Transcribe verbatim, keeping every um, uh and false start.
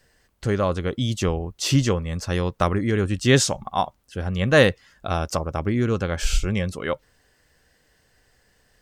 推到这个一九七九年才由 W 一二六去接手嘛，啊，所以它年代呃早了 W 一二六大概十年左右。